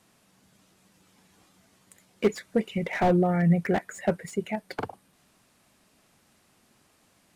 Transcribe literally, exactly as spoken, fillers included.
It's wicked how Lara neglects her pussycat.